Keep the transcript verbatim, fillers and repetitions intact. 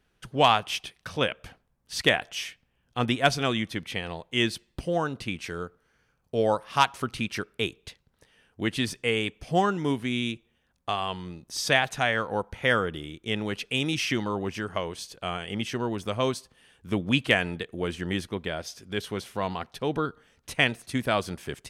watched clip, sketch on the S N L YouTube channel is Porn Teacher or Hot for Teacher eight, which is a porn movie um, satire or parody in which Amy Schumer was your host. Uh, Amy Schumer was the host. The Weeknd was your musical guest. This was from October tenth, twenty fifteen.